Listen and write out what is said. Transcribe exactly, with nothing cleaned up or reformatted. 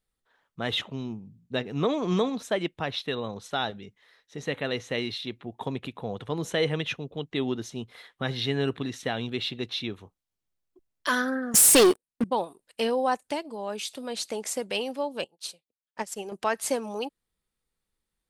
Mas com. da- Não, não série pastelão, sabe? Sem ser aquelas séries tipo Comic Con. Tô falando série realmente com conteúdo, assim, mais de gênero policial, investigativo. Ah, sim. Bom, eu até gosto, mas tem que ser bem envolvente. Assim, não pode ser muito.